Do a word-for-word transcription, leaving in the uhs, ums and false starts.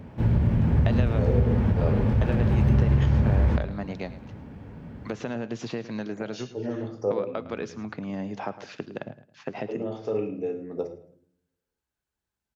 اللعبة اللعبة دي دي تاريخ في في ألمانيا جامد. بس أنا لسه شايف إن اللي زرزو خلينا هو نختار أكبر اسم ممكن ي- يتحط في ال- في الحتة خلينا دي. نختار المدرب.